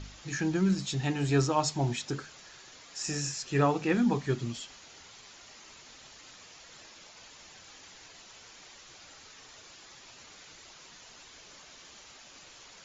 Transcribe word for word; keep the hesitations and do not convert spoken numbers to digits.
düşündüğümüz için henüz yazı asmamıştık. Siz kiralık eve mi bakıyordunuz?